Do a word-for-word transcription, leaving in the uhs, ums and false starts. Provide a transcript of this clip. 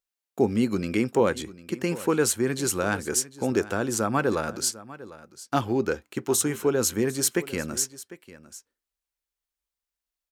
Comigo ninguém pode, que tem folhas verdes largas, com detalhes amarelados. Arruda, que possui folhas verdes pequenas.